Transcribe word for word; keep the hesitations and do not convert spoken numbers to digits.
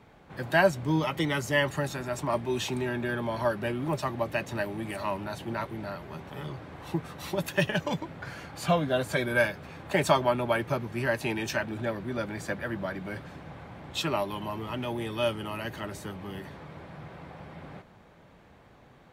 If that's boo, I think that's Zan Princess. That's my boo. She near and dear to my heart, baby. We're gonna talk about that tonight when we get home. That's we not we not. What the hell? What the hell? That's all we gotta say to that. Can't talk about nobody publicly here at T N N Trap News Network. We love and accept everybody, but chill out, little mama. I know we in love and all that kind of stuff, but